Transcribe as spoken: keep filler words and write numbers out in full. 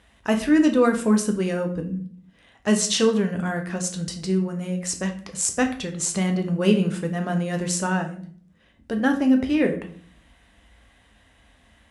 I threw the door forcibly open, as children are accustomed to do when they expect a spectre to stand in waiting for them on the other side, but nothing appeared.